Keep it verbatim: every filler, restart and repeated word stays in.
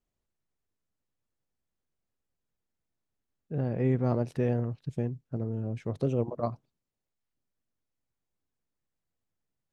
آه، ايه بقى عملت ايه؟ انا رحت فين؟ انا مش رحتش غير مره واحده.